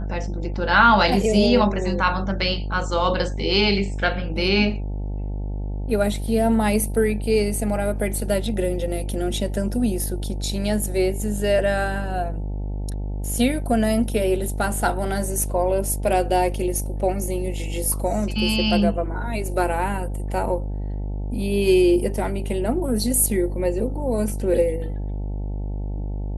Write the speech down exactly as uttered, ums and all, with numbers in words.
perto do litoral, aí eles eu... iam, apresentavam também as obras deles para vender. Eu acho que ia mais porque você morava perto de cidade grande, né? Que não tinha tanto isso. Que tinha, às vezes, era circo, né? Que aí eles passavam nas escolas para dar aqueles cupomzinhos de desconto, Sim. que você pagava mais barato e tal. E eu tenho um amigo que ele não gosta de circo, mas eu gosto. É...